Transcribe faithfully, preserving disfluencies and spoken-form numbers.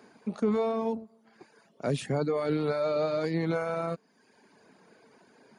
أكبر أشهد أن لا إله